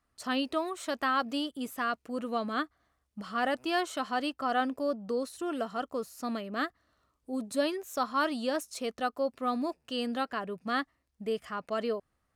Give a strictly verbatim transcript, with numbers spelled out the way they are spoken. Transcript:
छैटौँ शताब्दी इसापूर्वमा भारतीय सहरीकरणको दोस्रो लहरको समयमा उज्जैन सहर यस क्षेत्रको प्रमुख केन्द्रका रूपमा देखा पऱ्यो।